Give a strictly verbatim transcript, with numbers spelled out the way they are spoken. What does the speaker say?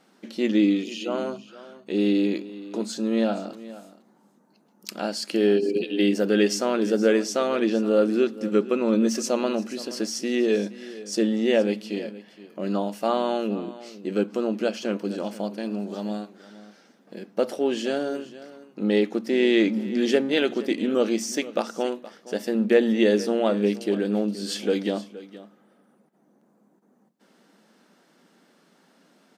que les gens et continuer à, à ce que les adolescents, les adolescents, les jeunes adultes ne veulent pas non, nécessairement non plus s'associer, euh, se lier avec euh, un enfant, ou ils veulent pas non plus acheter un produit enfantin, donc vraiment euh, pas trop jeune. Mais côté, j'aime bien le côté humoristique, par contre, ça fait une belle liaison avec le nom du slogan.